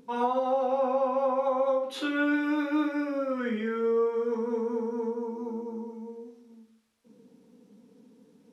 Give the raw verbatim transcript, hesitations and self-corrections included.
Up to you.